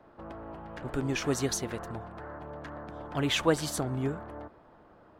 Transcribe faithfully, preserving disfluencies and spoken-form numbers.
on peut mieux choisir ses vêtements. En les choisissant mieux,